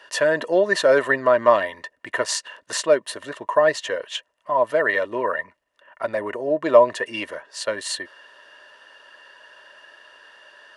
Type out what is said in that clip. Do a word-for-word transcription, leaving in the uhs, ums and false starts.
turned all this over in my mind because the slopes of Little Christchurch are very alluring, and they would all belong to Eva so soon.